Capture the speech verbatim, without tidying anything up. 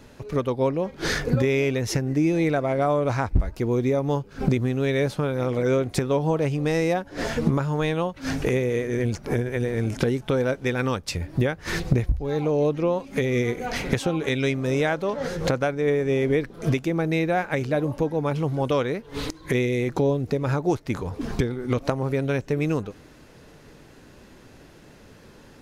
protocolo del encendido y el apagado de las aspas, que podríamos disminuir eso en alrededor entre dos horas y media, más o menos, eh, el, el, el trayecto de la, de la noche, ¿ya? Después lo otro, eh, eso en lo inmediato, tratar de, de ver de qué manera aislar un poco más los motores eh, con temas acústicos, que lo estamos viendo en este minuto.